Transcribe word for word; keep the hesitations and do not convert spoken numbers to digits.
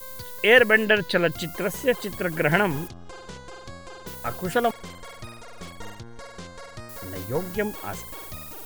Airbender चलच्चित्रस्य चित्रग्रहणम् अकुशलं न योग्यम् आसीत्।